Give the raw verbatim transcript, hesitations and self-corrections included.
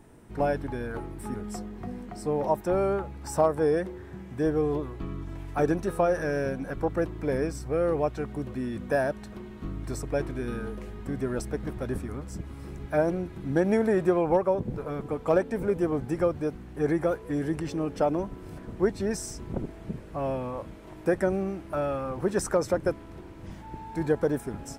apply to the fields. So after survey, they will identify an appropriate place where water could be tapped to supply to the to the respective paddy fields, and manually they will work out, uh, collectively they will dig out the irrigational channel, which is uh, taken, uh, which is constructed to their paddy fields.